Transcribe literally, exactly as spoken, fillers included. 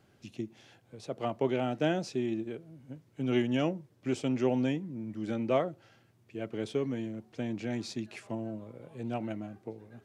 Ça ne prend pas grand temps, c'est une réunion, plus une journée, une douzaine d'heures. Puis après ça, bien, il y a plein de gens ici qui font euh, énormément pour...